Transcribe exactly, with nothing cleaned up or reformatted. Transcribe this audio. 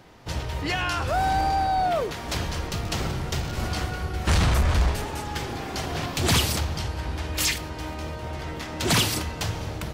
Yahoo!